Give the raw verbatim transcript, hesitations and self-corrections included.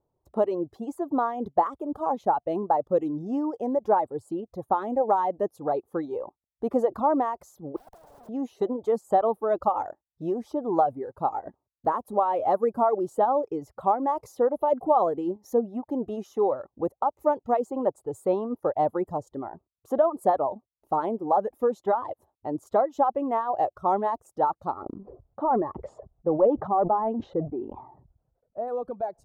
Putting peace of mind back in car shopping by putting you in the driver's seat to find a ride that's right for you. Because at CarMax, you shouldn't just settle for a car. You should love your car. That's why every car we sell is CarMax certified quality, so you can be sure, with upfront pricing that's the same for every customer. So don't settle. Find love at first drive and start shopping now at CarMax dot com. CarMax, the way car buying should be. Hey, welcome back